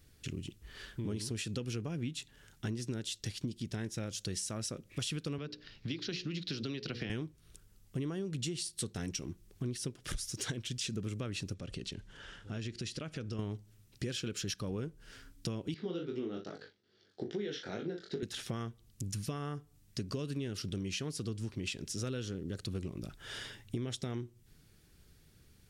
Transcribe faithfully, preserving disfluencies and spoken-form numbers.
ludzi, bo mm. oni chcą się dobrze bawić, a nie znać techniki tańca, czy to jest salsa. Właściwie to nawet większość ludzi, którzy do mnie trafiają, oni mają gdzieś co tańczą. Oni chcą po prostu tańczyć i się dobrze bawić na tym parkiecie. A jeżeli ktoś trafia do pierwszej lepszej szkoły, to ich model wygląda tak. Kupujesz karnet, który trwa dwa tygodnie, na przykład do miesiąca, do dwóch miesięcy. Zależy, jak to wygląda. I masz tam